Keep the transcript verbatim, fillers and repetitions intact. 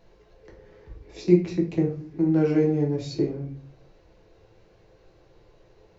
фиксики умножение на семь